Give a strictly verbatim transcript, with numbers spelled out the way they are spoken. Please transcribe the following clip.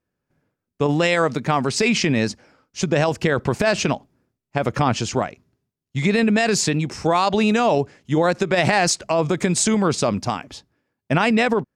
The layer of the conversation is, should the healthcare professional have a conscious right? You get into medicine, you probably know you're at the behest of the consumer sometimes. And I never